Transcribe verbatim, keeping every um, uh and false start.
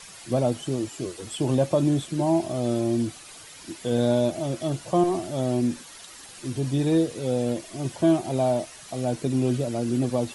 Voilà, sur, sur, sur l'épanouissement, euh, euh, un, un frein, euh, je dirais, euh, un frein à la, à la technologie, à l'innovation.